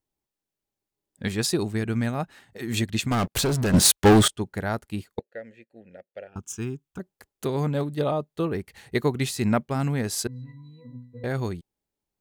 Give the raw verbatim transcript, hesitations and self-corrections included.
Že si uvědomila, že když má přes den spoustu krátkých okamžiků na práci, tak toho neudělá tolik, jako když si naplánuje sezení, u kterého